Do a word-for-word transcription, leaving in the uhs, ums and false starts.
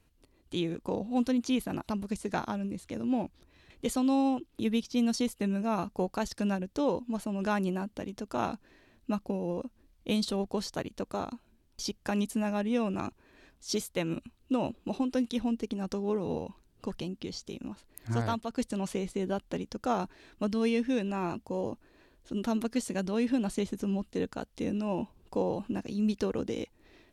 っていう、こう本当に小さなタンパク質があるんですけども、でその指キチンのシステムがこうおかしくなると、まあ、そのがんになったりとか、まあ、こう炎症を起こしたりとか疾患につながるようなシステムのもう本当に基本的なところをこう研究しています、はい、そのタンパク質の生成だったりとか、まあ、どういうふうなこうそのタンパク質がどういうふうな性質を持っているかっていうのをこうなんかインビトロで